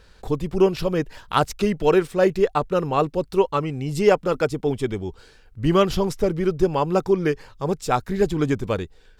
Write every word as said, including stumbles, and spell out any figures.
ক্ষতিপূরণ সমেত আজকেই পরের ফ্লাইটে আপনার মালপত্র আমি নিজে আপনার কাছে পৌঁছে দেব। বিমান সংস্থার বিরুদ্ধে মামলা করলে আমার চাকরিটা চলে যেতে পারে।